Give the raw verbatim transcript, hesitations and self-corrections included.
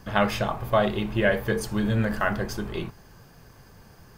how Shopify A P I fits within the context of A P I.